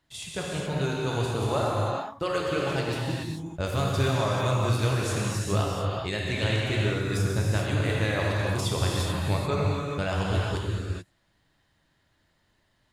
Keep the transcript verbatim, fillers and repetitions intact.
Super content de te recevoir dans le Club Radio vingt heures, vingt-deux heures le samedi soir. Et l'intégralité de, de cette interview est à retrouver sur radio scoop point com dans la rubrique.